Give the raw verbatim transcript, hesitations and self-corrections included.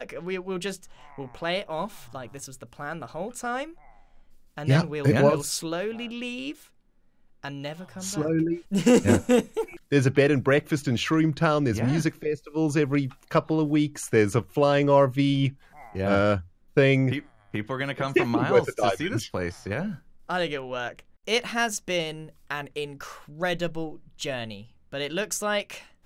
we, we'll just we'll play it off like this was the plan the whole time, and yeah, then we'll, we'll slowly leave and never come slowly. back. Slowly. Yeah. There's a bed and breakfast in Shroomtown. There's yeah. music festivals every couple of weeks. There's a flying R V yeah. uh, thing. People are going to come from miles to see this place. Yeah. I think it'll work. It has been an incredible journey, but it looks like